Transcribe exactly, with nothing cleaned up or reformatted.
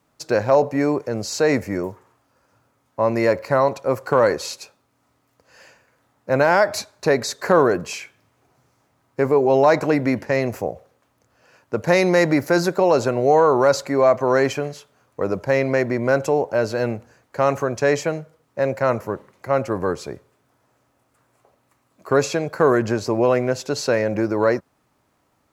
to help you and save you on the account of Christ. An act takes courage if it will likely be painful. The pain may be physical, as in war or rescue operations, or the pain may be mental, as in confrontation and controversy. Christian courage is the willingness to say and do the right thing.